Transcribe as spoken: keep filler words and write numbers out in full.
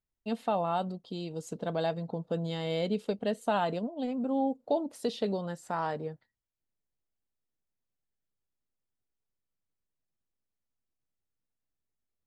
tinha falado que você trabalhava em companhia aérea e foi para essa área. Eu não lembro como que você chegou nessa área.